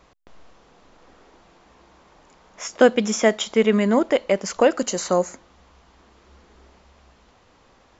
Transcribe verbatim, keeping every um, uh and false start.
сто пятьдесят четыре минуты это сколько часов